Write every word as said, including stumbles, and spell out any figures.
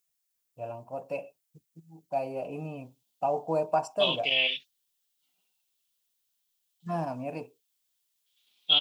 Jalan Kote itu kayak ini, tahu kue pastel nggak? Okay. Nah mirip.